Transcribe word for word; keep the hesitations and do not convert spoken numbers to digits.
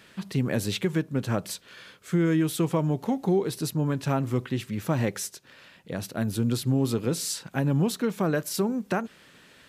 nachdem er sich gewidmet hat. Für Youssoufa Moukoko ist es momentan wirklich wie verhext. Erst ein Syndesmoseriss, eine Muskelverletzung, dann